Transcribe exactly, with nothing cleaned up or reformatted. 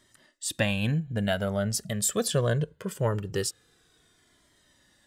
Spain, the Netherlands, and Switzerland performed this.